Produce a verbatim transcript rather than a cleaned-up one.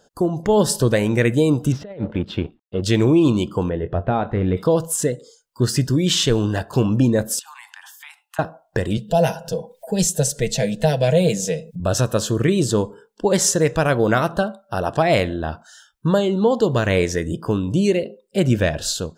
composto da ingredienti semplici e genuini come le patate e le cozze, costituisce una combinazione perfetta per il palato. Questa specialità barese, basata sul riso, può essere paragonata alla paella, ma il modo barese di condire è diverso